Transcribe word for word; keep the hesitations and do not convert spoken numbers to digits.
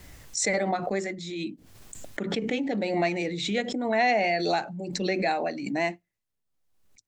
se era uma coisa de... Porque tem também uma energia que não é muito legal ali, né?